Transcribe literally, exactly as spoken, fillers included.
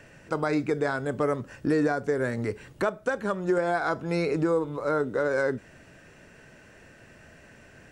तबाही के दहाने पर हम ले जाते रहेंगे। कब तक हम जो है अपनी जो